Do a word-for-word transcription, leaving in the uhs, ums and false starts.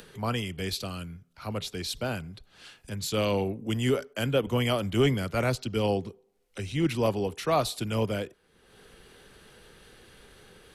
money based on how much they spend. And so when you end up going out and doing that, that has to build a huge level of trust to know that